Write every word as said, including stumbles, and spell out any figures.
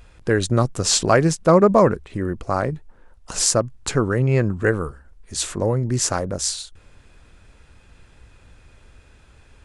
"There's not the slightest doubt about it," he replied. "A subterranean river is flowing beside us."